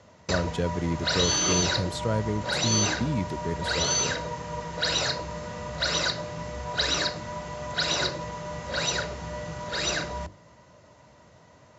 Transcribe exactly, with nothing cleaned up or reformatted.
longevity, the growth being him striving to be the greatest rapper.